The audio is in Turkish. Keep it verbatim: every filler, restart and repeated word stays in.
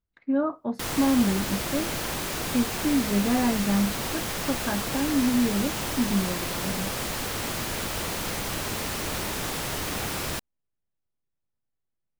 Çıkıyor. Osmanlı'ydı. Sessizce garajdan çıkıp sokaktan yürüyerek gidiyoruz.